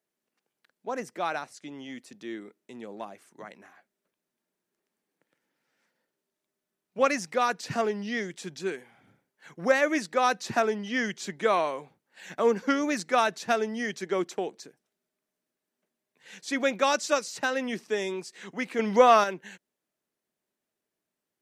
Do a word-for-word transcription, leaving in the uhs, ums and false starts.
What is God asking you to do in your life right now? What is God telling you to do? Where is God telling you to go? And who is God telling you to go talk to? See, when God starts telling you things, we can run.